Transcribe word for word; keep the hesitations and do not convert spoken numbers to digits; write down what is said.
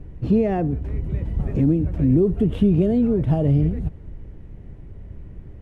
ये आप I mean लोग तो ठीक है ना जो उठा रहे हैं।